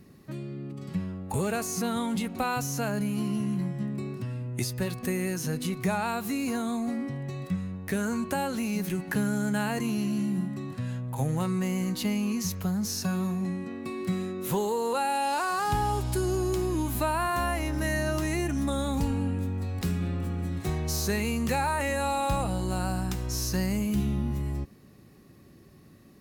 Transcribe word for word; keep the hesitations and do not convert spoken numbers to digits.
Coração de passarinho, esperteza de gavião, canta livre o canarinho, com a mente em expansão. Voa alto, vai meu irmão, sem gaiola, sem